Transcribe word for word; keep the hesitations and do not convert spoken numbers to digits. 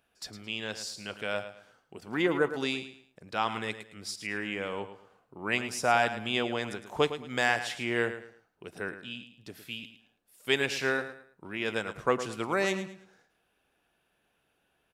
Tamina Snuka, with Rhea Ripley and Dominic Mysterio ringside. Mia wins a quick match here with her Eat Defeat finisher. Rhea then approaches the ring.